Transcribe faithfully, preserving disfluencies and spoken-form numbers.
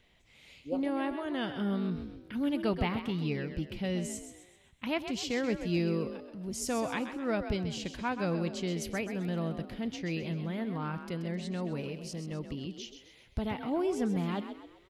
You know, I want to um, I want to go back a year because I have to share with you. So I grew up in Chicago, which is right in the middle of the country and landlocked, and there's no waves and no beach. But I always imagined